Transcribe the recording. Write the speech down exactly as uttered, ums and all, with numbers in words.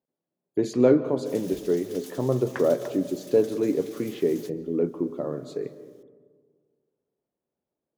This low-cost industry has come under threat due to steadily appreciating local currency.